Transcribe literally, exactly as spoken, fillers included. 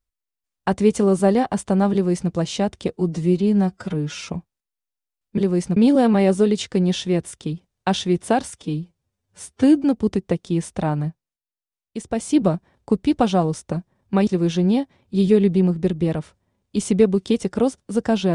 Ответила Золя, останавливаясь на площадке у двери на крышу. Милая моя Золечка, не шведский, а швейцарский. Стыдно путать такие страны. И спасибо, купи, пожалуйста, моей жене ее любимых берберов, и себе букетик роз закажи.